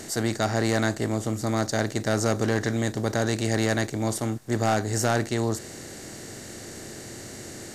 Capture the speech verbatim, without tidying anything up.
सभी का हरियाणा के मौसम समाचार की ताज़ा बुलेटिन में। तो बता दें कि हरियाणा के मौसम विभाग हिसार की ओर